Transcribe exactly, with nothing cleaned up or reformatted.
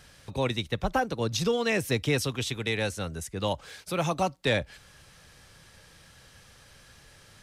降りてきてパタンとこう自動年数で計測してくれるやつなんですけど、それ測って